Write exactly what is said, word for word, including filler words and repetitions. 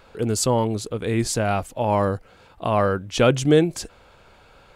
in the songs of Asaph are, are judgment,